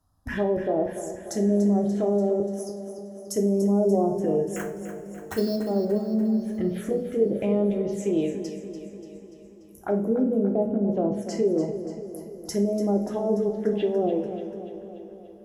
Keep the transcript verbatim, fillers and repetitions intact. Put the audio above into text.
Help us to name our sorrows, to name our losses, to name our wounds inflicted and received. Our grieving beckons us, too, to name our causes for joy,